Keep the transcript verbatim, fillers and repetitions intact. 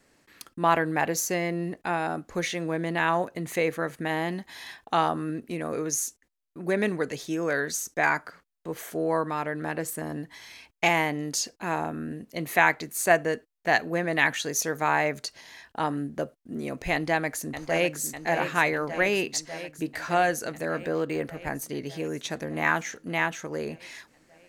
modern medicine, uh, pushing women out in favor of men. Um, you know, it was women were the healers back before modern medicine. And um, in fact, it's said that that women actually survived um, the you know pandemics and plagues at a higher rate because of their ability and propensity to heal each other natu- naturally.